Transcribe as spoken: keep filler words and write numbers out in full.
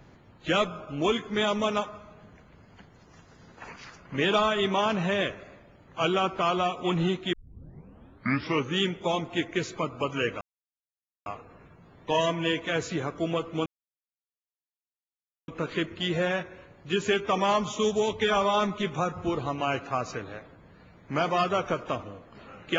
जब मुल्क में अमन, मेरा ईमान है अल्लाह ताला उन्हीं की इस अजीम कौम की किस्मत बदलेगा। कौम ने एक ऐसी हुकूमत मुंतखब की है जिसे तमाम सूबों के अवाम की भरपूर हमायत हासिल है। मैं वादा करता हूं